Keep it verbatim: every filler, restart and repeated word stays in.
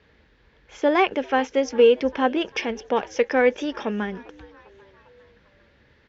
Select The fastest Way to Public Transport Security Command